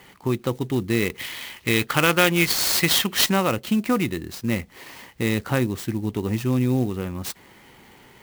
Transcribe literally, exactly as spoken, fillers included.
こういったことで、えー、体に接触しながら近距離でですね、えー、介護することが非常に多ございます。